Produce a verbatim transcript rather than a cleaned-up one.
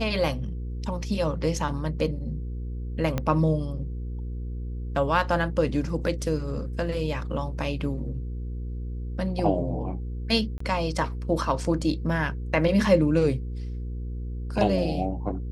ช่แหล่งท่องเที่ยวด้วยซ้ำมันเป็นแหล่งประมงแต่ว่าตอนนั้นเปิด YouTube ไปเจอก็เลยอยากลองไปดู มันออ๋อยู่อไม่ไกลจากภูเขาฟูจิมาก แต่ไม่มีใครรู้เลย ก็อ๋อเลยครับ